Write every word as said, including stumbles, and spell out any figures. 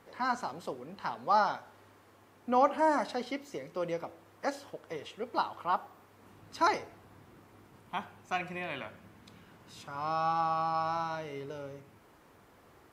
ห้าสามศูนย์ถามว่า โน้ต ห้าใช้ชิปเสียงตัวเดียวกับ เอส หก เอช หรือเปล่าครับใช่ฮะสั้นแค่นี้เลยเหรอใช่เลย